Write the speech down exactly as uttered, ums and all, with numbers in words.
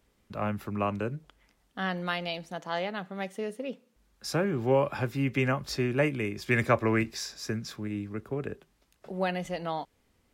I'm from London. And my name's Natalia and I'm from Mexico City. So what have you been up to lately? It's been a couple of weeks since we recorded. When is it not?